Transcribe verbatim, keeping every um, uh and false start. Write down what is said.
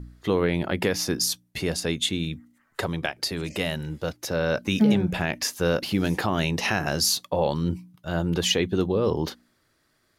Flooring, I guess it's P S H E coming back to again, but uh, the mm. impact that humankind has on um, the shape of the world.